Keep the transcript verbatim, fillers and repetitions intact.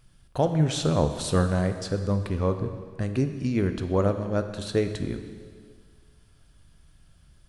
Calm yourself, Sir Knight, said Don Quixote, and give ear to what I am about to say to you.